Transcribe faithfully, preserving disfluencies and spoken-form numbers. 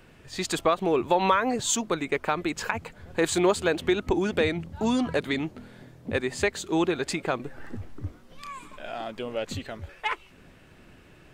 Sidste spørgsmål. Hvor mange Superliga-kampe i træk har F C Nordsjælland spillet på udebane uden at vinde? Er det seks, otte eller ti kampe? Ja, det må være ti kampe.